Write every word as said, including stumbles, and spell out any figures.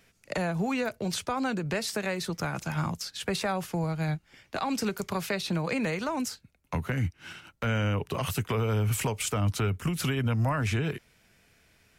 Uh, hoe je ontspannen de beste resultaten haalt. Speciaal voor uh, de ambtelijke professional in Nederland. Oké. Okay. Uh, op de achterflap staat uh, ploeteren in de marge.